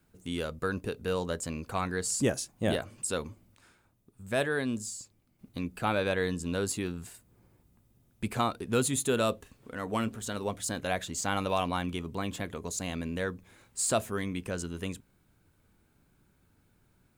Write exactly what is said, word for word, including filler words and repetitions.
The uh, burn pit bill that's in Congress. Yes. Yeah. Yeah. So veterans and combat veterans and those who have become those who stood up and are one percent of the one percent that actually signed on the bottom line, gave a blank check to Uncle Sam, and they're suffering because of the things.